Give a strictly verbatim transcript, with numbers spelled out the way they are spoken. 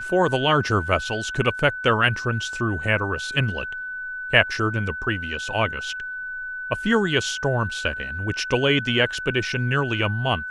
Four of the larger vessels could effect their entrance through Hatteras Inlet, captured in the previous August. A furious storm set in, which delayed the expedition nearly a month